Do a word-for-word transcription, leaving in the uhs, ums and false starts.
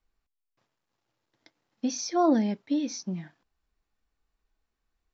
веселая песня